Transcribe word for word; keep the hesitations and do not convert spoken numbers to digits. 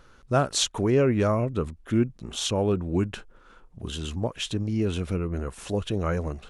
That square yard of good and solid wood was as much to me as if it had been a floating island.